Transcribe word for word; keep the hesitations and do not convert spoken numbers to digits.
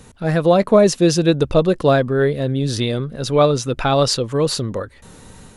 I have likewise visited the public library and museum, as well as the Palace of Rosenborg.